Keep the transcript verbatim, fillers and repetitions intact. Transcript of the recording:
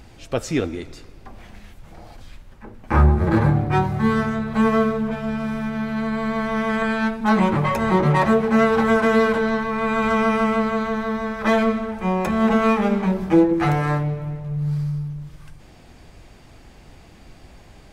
spazieren geht.